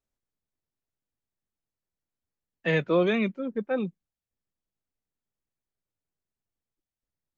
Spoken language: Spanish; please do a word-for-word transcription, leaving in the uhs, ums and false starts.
Eh, ¿todo bien? ¿Y tú? ¿Qué tal?